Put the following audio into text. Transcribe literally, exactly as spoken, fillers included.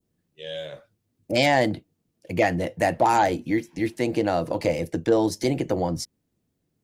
Yeah. And again, that that bye, you're you're thinking of, okay, if the Bills didn't get the ones,